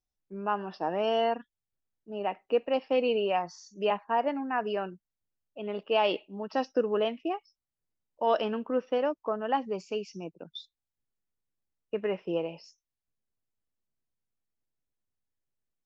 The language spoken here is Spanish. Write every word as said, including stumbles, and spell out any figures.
Vamos a ver. Mira, ¿qué preferirías? ¿Viajar en un avión en el que hay muchas turbulencias o en un crucero con olas de seis metros? ¿Qué prefieres?